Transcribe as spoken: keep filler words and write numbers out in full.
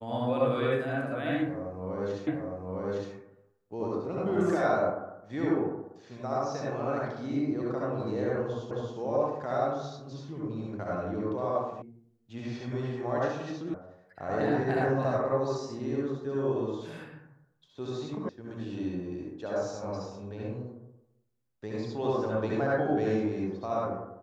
Bom, boa noite, né? Tá bem? Boa noite, boa noite. Pô, tô tranquilo, cara. Viu? Final de semana aqui, eu com a mulher, nós somos só ficados nos filminhos, cara. E eu tô afim de filme de morte e destruição. Aí eu queria perguntar pra você os teus, os teus cinco filmes de, de ação, assim, bem, bem explosão, bem Michael Bay mesmo, sabe?